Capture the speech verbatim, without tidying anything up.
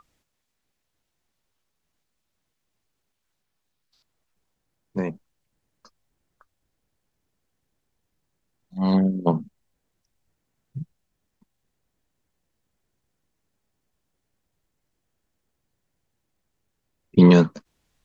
네. 음, 이 년.